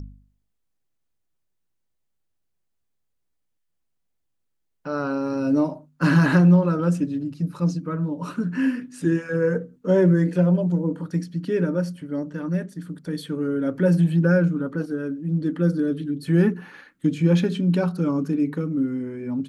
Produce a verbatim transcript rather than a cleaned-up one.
Euh, non, non, là-bas, c'est du liquide principalement. C'est, euh, ouais, mais clairement, pour, pour t'expliquer, là-bas, si tu veux Internet, il faut que tu ailles sur euh, la place du village ou la place de la- une des places de la ville où tu es, que tu achètes une carte, un télécom, euh, et un